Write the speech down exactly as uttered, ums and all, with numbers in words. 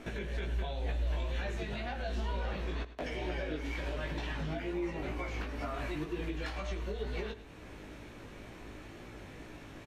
I said they have that little I think we'll do a good job. Actually, hold, hold.